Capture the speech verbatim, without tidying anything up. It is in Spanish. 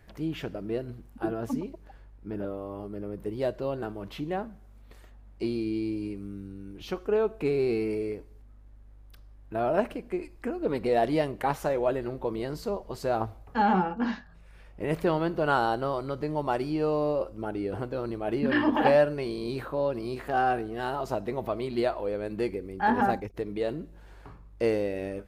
Sí, yo también, algo así. Me lo, me lo metería todo en la mochila. Y mm, yo creo que... La verdad es que, que creo que me quedaría en casa igual en un comienzo. O sea, Ah, en este momento nada, no, no tengo marido, marido, no tengo ni marido, ni mujer, ni hijo, ni hija, ni nada. O sea, tengo familia, obviamente, que me interesa ajá, que estén bien. Eh,